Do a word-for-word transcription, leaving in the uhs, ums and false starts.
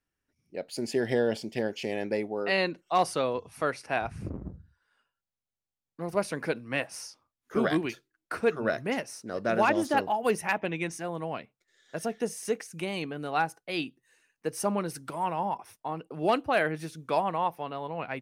Yep, Sincere Harris and Terrence Shannon, they were... And also, first half, Northwestern couldn't miss. Correct. Ooh, couldn't Correct. miss. No, that Why is does also... that always happen against Illinois? That's like the sixth game in the last eight that someone has gone off on. One player has just gone off on Illinois. I